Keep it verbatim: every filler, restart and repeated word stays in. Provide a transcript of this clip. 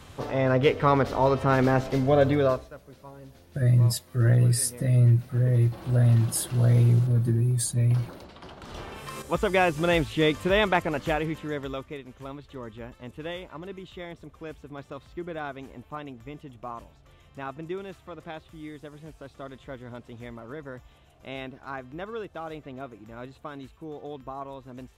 and I get comments all the time asking what I do with all the stuff we find. Paint, well, spray, stain, spray, blend, sway, what did you say? What's up guys, my name's Jake. Today I'm back on the Chattahoochee River located in Columbus, Georgia, and today I'm going to be sharing some clips of myself scuba diving and finding vintage bottles. Now I've been doing this for the past few years, ever since I started treasure hunting here in my river, and I've never really thought anything of it, you know. I just find these cool old bottles, and I've been